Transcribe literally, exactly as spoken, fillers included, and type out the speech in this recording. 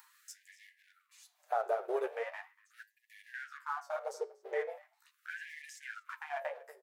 uh, that would have made it. Concept, maybe. I think